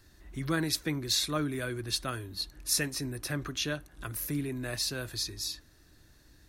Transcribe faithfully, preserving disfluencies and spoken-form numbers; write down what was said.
He ran his fingers slowly over the stones, sensing the temperature and feeling their surfaces.